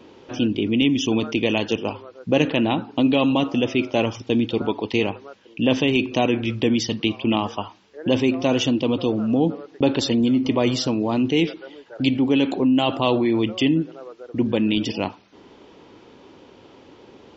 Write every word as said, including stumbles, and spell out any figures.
Tiin deemnee misoomatti galaa jirra. Bara kana hanga ammaatti lafa hektaara afurtamii torba qoteera. Lafa hektaara digdamii saddeet naafa. Lafa hektaara shantama ta'u immoo bakka sanyiin itti baay'isamu waan ta'eef giddugala qonnaa paawwee wajjin dubbannee jirra.